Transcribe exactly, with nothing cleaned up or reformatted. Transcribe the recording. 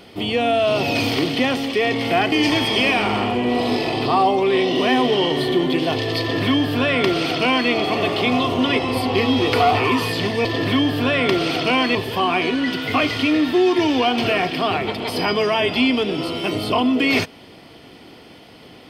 Yeah, you guessed it, that is here. Howling werewolves do delight. Blue flames burning from the King of Knights. In this case, you will blue flames burning find Viking voodoo and their kind, samurai demons and zombies.